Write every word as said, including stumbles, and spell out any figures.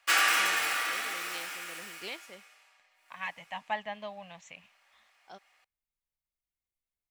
Bueno, de los ingleses. Ajá, te está faltando uno, sí.